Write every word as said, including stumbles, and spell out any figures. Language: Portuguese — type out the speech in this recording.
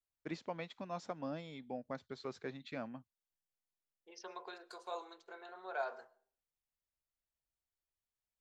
principalmente com nossa mãe e, bom, com as pessoas que a gente ama. Isso é uma coisa que eu falo muito pra minha namorada.